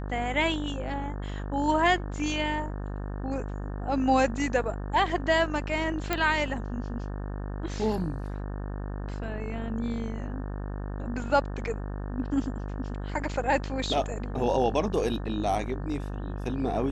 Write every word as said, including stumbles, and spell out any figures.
رايقة وهادية وأم وديدة بقى أهدى مكان في العالم. بوم. فيعني بالظبط كده. حاجة فرقت في وشه لا تقريبا. هو هو برضه ال- اللي عاجبني في الفيلم قوي